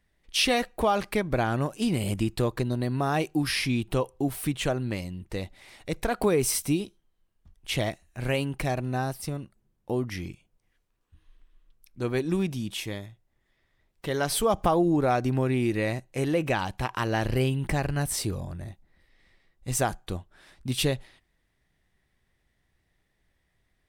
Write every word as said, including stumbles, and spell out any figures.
C'è qualche brano inedito che non è mai uscito ufficialmente e tra questi c'è Reincarnation O G, dove lui dice che la sua paura di morire è legata alla reincarnazione. Esatto, dice